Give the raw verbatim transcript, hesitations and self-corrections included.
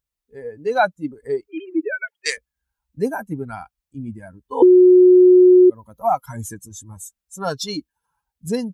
えー、ネガティブ、えー、いい意味ではなくて、ネガティブな意味であると、この方は解説します。すなわち、前